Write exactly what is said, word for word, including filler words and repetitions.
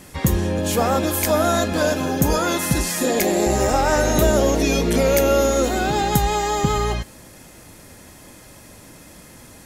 Trying to find better words to say. I love you, girl.